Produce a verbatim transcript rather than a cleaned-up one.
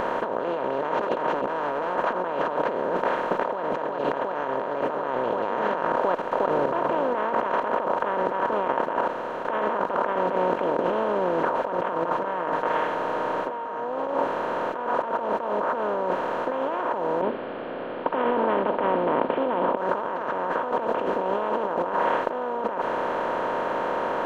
หนูเรียนแล้วเห็นได้ว่าทำไมเขาถึงควรจะมีควรอะไรประมาณนี้ค่ะควรควรก็จริงนะจากประสบการณ์รักเนี่ยแบบการทำประกันเป็นสิ่งที่ควรทำมากๆแล้วเอาตรงๆคือในแง่ของการทำงานประกันน่ะที่หลายคนเขาอาจจะเข้าใจผิดในแง่ที่แบบว่าเออแบบ